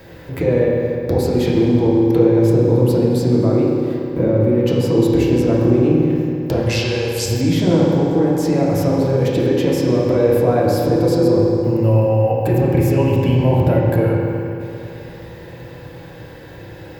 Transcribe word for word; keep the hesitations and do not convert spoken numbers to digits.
Také poslednejšie dlho, to je jasné, o tom sa nemusíme baviť, vyliečil sa úspešne z rakoviny, takže zvýšená konkurencia a samozrejme ešte väčšia sila pre Flyers v tejto sezóne. No, keď sme pri silných tímoch, tak